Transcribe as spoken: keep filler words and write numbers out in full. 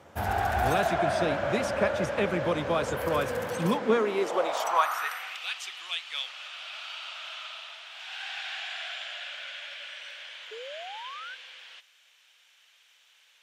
Well, as you can see, this catches everybody by surprise. Look where he is when he strikes it. That's a great goal.